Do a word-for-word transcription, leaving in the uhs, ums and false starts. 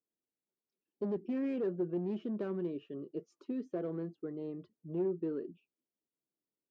In the period of the Venetian domination its two settlements were named "New Village".